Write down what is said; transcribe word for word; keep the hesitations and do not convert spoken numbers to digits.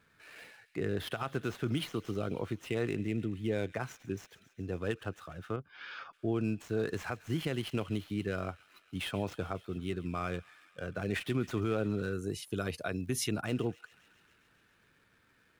äh, startet es für mich sozusagen offiziell, indem du hier Gast bist in der Weltplatzreife. Und äh, es hat sicherlich noch nicht jeder die Chance gehabt und jedem Mal äh, deine Stimme zu hören, äh, sich vielleicht ein bisschen Eindruck